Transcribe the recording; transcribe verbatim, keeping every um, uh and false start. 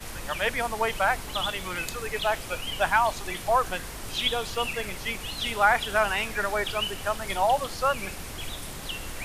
Or maybe on the way back from the honeymoon, or as soon as they get back to the, the house or the apartment, she does something and she, she lashes out in anger in a way it's unbecoming, and all of a sudden,